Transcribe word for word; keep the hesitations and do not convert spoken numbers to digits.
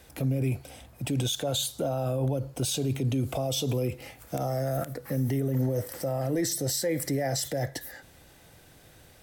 committee to discuss uh, what the city could do possibly uh, in dealing with uh, at least the safety aspect